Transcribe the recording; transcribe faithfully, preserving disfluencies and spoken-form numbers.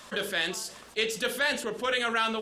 defense. It's defense we're putting around the